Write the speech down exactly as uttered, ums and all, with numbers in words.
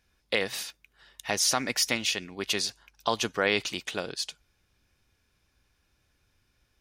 F has some extension which is algebraically closed.